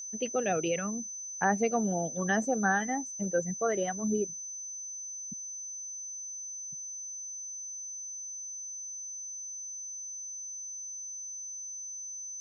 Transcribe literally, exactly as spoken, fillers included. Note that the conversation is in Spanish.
Atlántico lo abrieron hace como unas semanas, entonces podríamos ir.